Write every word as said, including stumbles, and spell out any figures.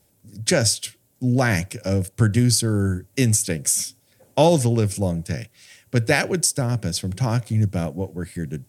just lack of producer instincts all the live long day. But that would stop us from talking about what we're here to